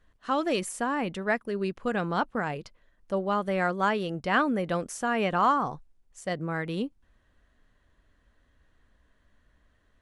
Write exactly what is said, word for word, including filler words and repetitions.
How they sigh directly we put 'em upright, though while they are lying down they don't sigh at all," said Marty.